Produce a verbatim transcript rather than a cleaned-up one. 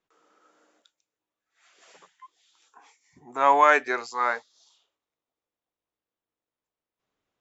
давай дерзай